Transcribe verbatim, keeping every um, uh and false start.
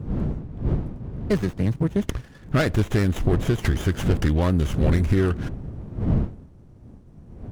Is this day in sports history? All right, this day in sports history, six fifty-one this morning here.